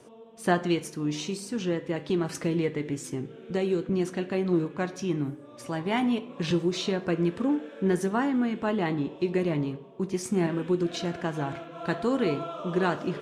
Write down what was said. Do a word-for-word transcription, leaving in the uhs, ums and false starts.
Соответствующий сюжет Иакимовской летописи дает несколько иную картину. Славяне, живущие по Днепру, называемые поляне и горяне, утесняемы будучи от казар, которые, град их